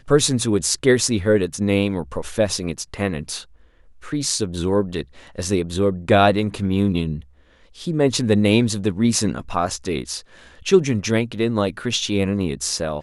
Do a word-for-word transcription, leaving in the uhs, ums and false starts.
persons who had scarcely heard its name were professing its tenets. Priests absorbed it as they absorbed God in communion. He mentioned the names of the recent apostates. Children drank it in like Christianity itself.